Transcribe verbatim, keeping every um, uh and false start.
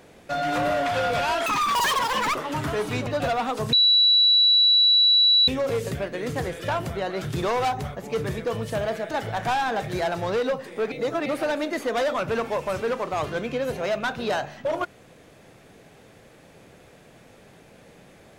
Pepito trabaja conmigo, pertenece al staff de Alex Quiroga, así que Pepito, muchas gracias. Acá a la, a la modelo, porque dejo que no solamente se vaya con el pelo, con el pelo cortado, también quiero que se vaya maquillada.